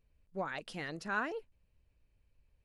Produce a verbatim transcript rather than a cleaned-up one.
Why can't I?